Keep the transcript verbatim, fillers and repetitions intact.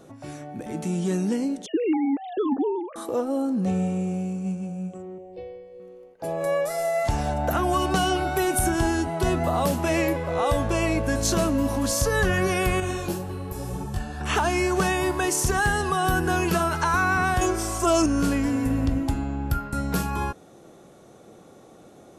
每滴眼泪和你。当我们彼此对宝贝宝贝的称呼适应，还以为没什么能让爱分离。